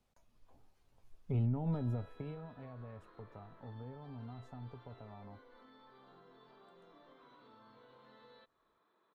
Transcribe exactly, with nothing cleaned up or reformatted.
Il nome Zaffiro è adespota, ovvero non ha santo patrono.